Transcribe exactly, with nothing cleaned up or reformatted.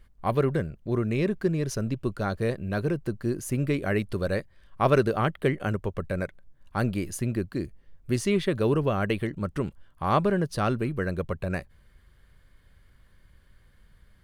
அவருடன் ஒரு நேருக்கு நேர் சந்திப்புக்காக நகரத்துக்கு சிங்கை அழைத்து வர அவரது ஆட்கள் அனுப்பப்பட்டனர், அங்கே சிங்குக்கு விசேஷ கவுரவ ஆடைகள் மற்றும் ஆபரணச் சால்வை வழங்கப்பட்டன.